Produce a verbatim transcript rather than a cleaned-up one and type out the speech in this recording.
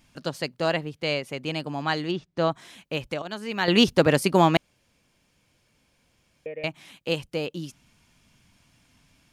ciertos sectores, viste, se tiene como mal visto, este, o no sé si mal visto, pero sí como... Este, y